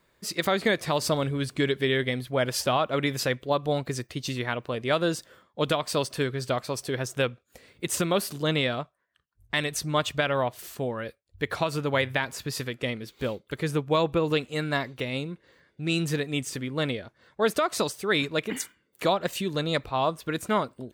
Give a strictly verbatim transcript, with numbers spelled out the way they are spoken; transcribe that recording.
If I was going to tell someone who was good at video games where to start, I would either say Bloodborne because it teaches you how to play the others, or Dark Souls two because Dark Souls two has the... It's the most linear, and it's much better off for it because of the way that specific game is built. Because the world building in that game means that it needs to be linear. Whereas Dark Souls three, like, it's got a few linear paths, but it's not